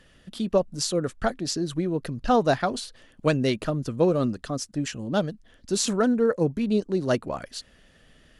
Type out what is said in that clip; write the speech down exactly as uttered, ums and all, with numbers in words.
To keep up this sort of practices, we will compel the House, when they come to vote on the constitutional amendment, to surrender obediently likewise.